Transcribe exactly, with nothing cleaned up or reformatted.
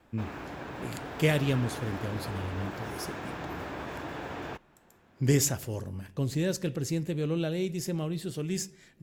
¿Qué haríamos frente a un señalamiento de ese tipo? De esa forma. ¿Consideras que el presidente violó la ley? Dice Mauricio Solís.